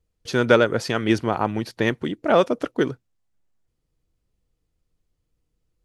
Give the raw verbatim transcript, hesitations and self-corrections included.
rotina dela é assim a mesma há muito tempo e pra ela tá tranquila.